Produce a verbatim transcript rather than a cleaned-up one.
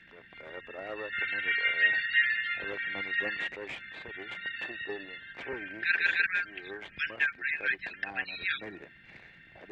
but, uh, but I recommended uh, I recommended demonstration cities for two billion three for six years, and Mustard cut it to nine hundred million.